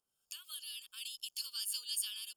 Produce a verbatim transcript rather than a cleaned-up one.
वातावरण आणि इथं वाजवलं जाणारं